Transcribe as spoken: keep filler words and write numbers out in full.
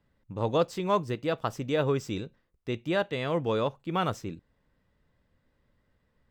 ভগৎ সিঙক যেতিয়া ফাঁচি দিয়া হৈছিল তেতিয়া তেওঁৰ বয়স কিমান আছিল?